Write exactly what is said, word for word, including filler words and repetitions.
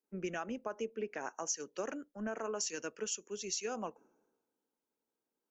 Un binomi pot implicar al seu torn una relació de pressuposició amb el